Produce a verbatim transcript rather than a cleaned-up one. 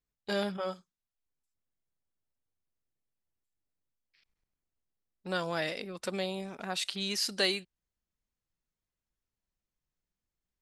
Aham. Não, é, eu também acho que isso daí.